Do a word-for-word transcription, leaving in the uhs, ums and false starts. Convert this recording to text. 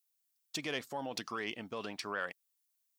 to get a formal degree in building terrariums.